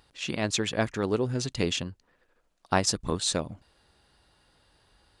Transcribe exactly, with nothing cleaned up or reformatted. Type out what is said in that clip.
She answers after a little hesitation, "I suppose so."